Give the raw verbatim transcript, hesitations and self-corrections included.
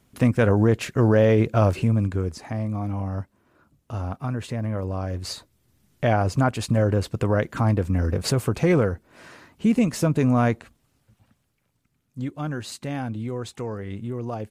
think that a rich array of human goods hang on our uh, understanding our lives as not just narratives, but the right kind of narrative. So for Taylor, he thinks something like, you understand your story, your life